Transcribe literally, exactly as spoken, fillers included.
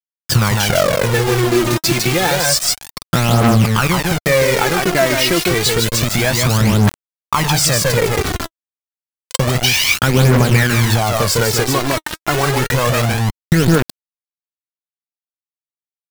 Tonight Show. And then when we moved to T B S, um, I don't think I, I don't think I showcased for the T B S one. I just sent tape. Which I went into my manager's office and I said, look, look, I want to do Conan. Here